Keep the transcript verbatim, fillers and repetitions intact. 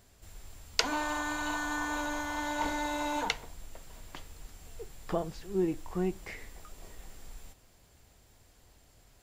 Pumps really quick.